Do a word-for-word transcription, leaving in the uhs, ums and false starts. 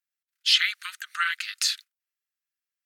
Shape of the bracket.